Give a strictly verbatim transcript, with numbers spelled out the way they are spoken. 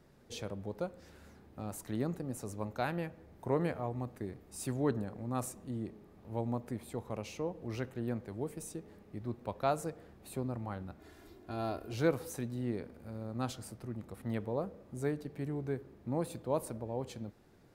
Работа с клиентами, со звонками, кроме Алматы. Сегодня у нас и в Алматы все хорошо, уже клиенты в офисе, идут показы, все нормально. Жертв среди наших сотрудников не было за эти периоды, но ситуация была очень